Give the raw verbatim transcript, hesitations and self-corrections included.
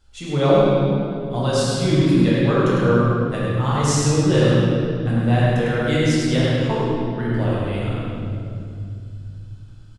She will, unless you can get word to her that I still live and that there is yet hope, replied Nana.